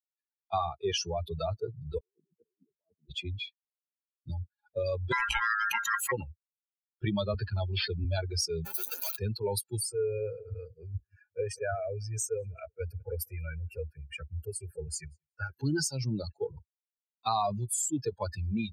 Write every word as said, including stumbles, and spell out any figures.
A eșuat odată, două mii cinci, nu? Uh, Prima dată când a vrut să meargă să patentul, au spus uh, ăștia, au zis uh, pentru prostii noi nu cheltuim și acum toți îl folosim. Dar până să ajungă acolo, a avut sute, poate mii